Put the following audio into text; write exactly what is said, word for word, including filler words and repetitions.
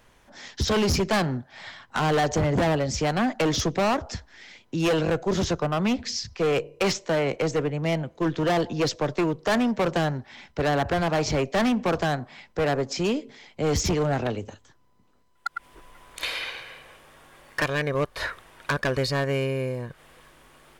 sol·licitant a la Generalitat Valenciana el suport i els recursos econòmics que aquest esdeveniment cultural i esportiu tan important per a la Plana Baixa i tan important per a Betxí eh, sigui una realitat. Carla Nebot, alcaldessa de